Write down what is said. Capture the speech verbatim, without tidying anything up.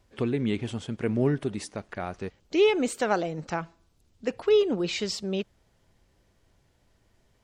Le mie che sono sempre molto distaccate. Dear mister Valenta, the Queen wishes me